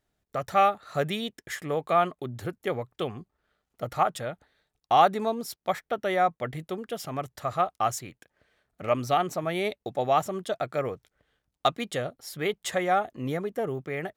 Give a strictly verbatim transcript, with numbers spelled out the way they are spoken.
तथा हदीत् श्लोकान् उद्धृत्य वक्तुं, तथा च आदिमं स्पष्टतया पठितुं च समर्थः आसीत्, रम्ज़ान् समये उपवासं च अकरोत्, अपि च स्वेच्छया नियमितरूपेण